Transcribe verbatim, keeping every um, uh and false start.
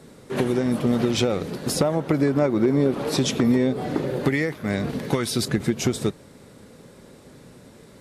поведението на държавата. Само преди една година всички ние приехме кой с какви чувства